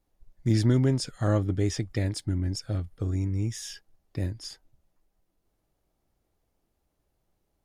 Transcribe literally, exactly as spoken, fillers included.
These movements are of the basic dance movements of Balinese dance.